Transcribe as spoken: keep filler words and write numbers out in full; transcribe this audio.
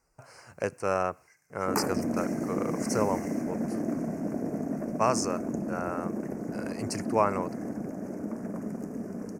Это, э, скажем так, э, в целом вот база для э, интеллектуального